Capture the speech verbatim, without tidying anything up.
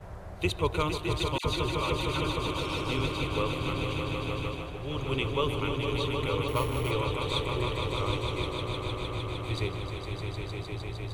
This podcast is sponsored by Unity Wealth Management, award-winning wealth managers who go above and beyond to support society. Visit